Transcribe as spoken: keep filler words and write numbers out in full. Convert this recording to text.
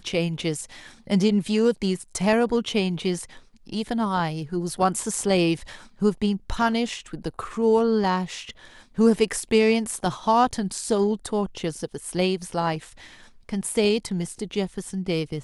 changes, and in view of these terrible changes, even I, who was once a slave, who have been punished with the cruel lash, who have experienced the heart and soul tortures of a slave's life, can say to Mister Jefferson Davis,